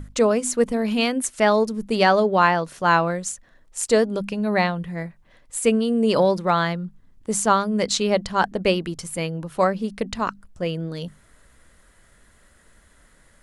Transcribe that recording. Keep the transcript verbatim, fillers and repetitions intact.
Joyce, with her hands filled with the yellow wildflowers, stood looking around her, singing the old rhyme, the song that she had taught the baby to sing before he could talk plainly.